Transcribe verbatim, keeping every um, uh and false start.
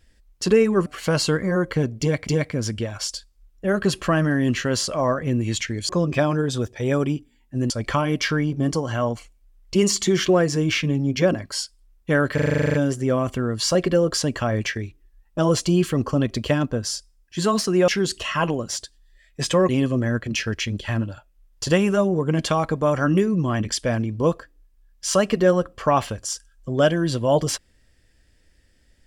Today, we're Professor Erica Dick Dick as a guest. Erica's primary interests are in the history of physical encounters with peyote, and then psychiatry, mental health, deinstitutionalization, and eugenics. Erica is the author of Psychedelic Psychiatry, L S D from Clinic to Campus. She's also the author's Catalyst, Historical Native American Church in Canada. Today, though, we're going to talk about her new mind-expanding book, Psychedelic Prophets, The Letters of Aldous.